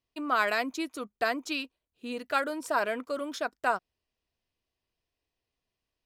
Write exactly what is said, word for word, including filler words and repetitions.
माडांची चुडटांची हीर काडून सारण करूंक शकता.